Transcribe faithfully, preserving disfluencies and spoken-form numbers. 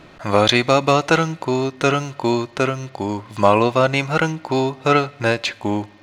Vaří baba trnku, trnku, trnku, v malovaným hrnku, hrnečku.